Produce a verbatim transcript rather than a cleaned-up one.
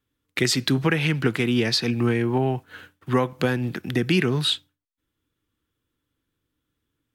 que si tú, por ejemplo, querías el nuevo Rock Band de Beatles,